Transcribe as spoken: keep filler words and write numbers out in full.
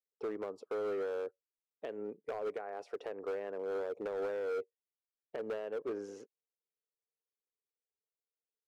three months earlier, and you know, the guy asked for ten grand, and we were like, no way. And then it was